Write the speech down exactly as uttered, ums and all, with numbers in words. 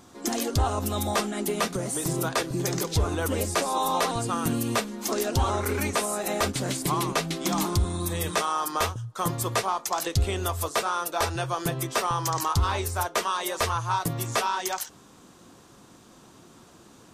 Now you love no more, now they impress me. Mister Impeccable lyrics, it's all time. For your love, baby boy, impress me. Uh, yeah. Hey mama, come to Papa, the king of Azanga. Never make it trauma. My eyes admires, my heart desire.